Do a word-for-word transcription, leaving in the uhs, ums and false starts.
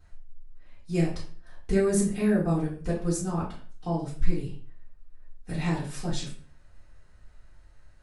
Yet there was an air about him that was not all of pity, that had a flush of